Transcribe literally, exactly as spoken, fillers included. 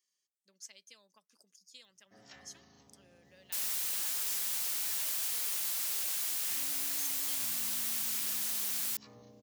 Donc ça a été encore plus compliqué en termes d'opération. Euh, le, la...